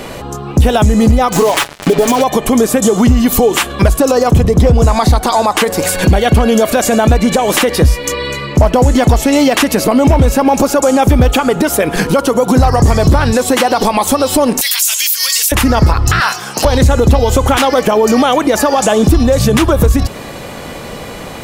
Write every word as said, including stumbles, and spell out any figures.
Killer me me agro. Me be man wako to me say you win you foes. I'm still loyal to the game when I mash out all my critics. My ya turning your flesh and I make you jaw stitches. Although with your cosy your teachers, my mom and someone pose when you have me try me dissing. Not a regular rapper, me brand, no say yada pa my son son. Setting up ah, when it's out the tower so crown away, Luma with your sour intimidation, you better sit.